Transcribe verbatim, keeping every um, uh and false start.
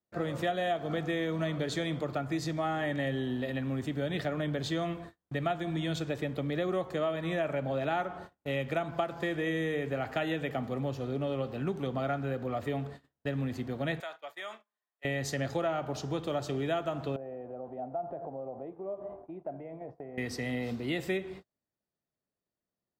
Provinciales acomete una inversión importantísima en el, en el municipio de Níjar, una inversión de más de un millón setecientos mil euros que va a venir a remodelar eh, gran parte de, de las calles de Campohermoso, de uno de los del núcleo más grande de población del municipio. Con esta actuación eh, se mejora, por supuesto, la seguridad tanto de, de los viandantes como de los vehículos y también se, se embellece